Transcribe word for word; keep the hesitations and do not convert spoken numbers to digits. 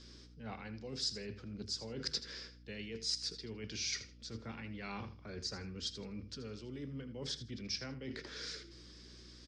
ja, einen Wolfswelpen gezeugt, der jetzt theoretisch circa ein Jahr alt sein müsste. Und äh, so leben im Wolfsgebiet in Schaerbeek